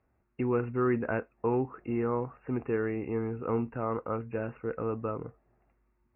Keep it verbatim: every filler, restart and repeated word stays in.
He was buried at Oak Hill Cemetery in his hometown of Jasper, Alabama.